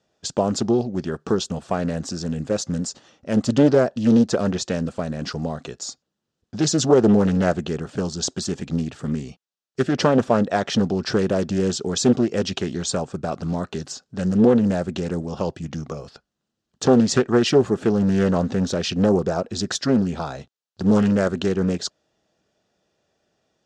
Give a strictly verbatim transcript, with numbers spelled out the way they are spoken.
responsible with your personal finances and investments, and to do that, you need to understand the financial markets. This is where the Morning Navigator fills a specific need for me. If you're trying to find actionable trade ideas or simply educate yourself about the markets, then the Morning Navigator will help you do both. Tony's hit ratio for filling me in on things I should know about is extremely high. The Morning Navigator makes